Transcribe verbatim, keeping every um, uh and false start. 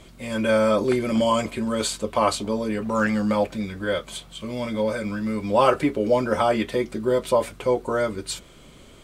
and uh, leaving them on can risk the possibility of burning or melting the grips. So we want to go ahead and remove them. A lot of people wonder how you take the grips off a Tokarev. It's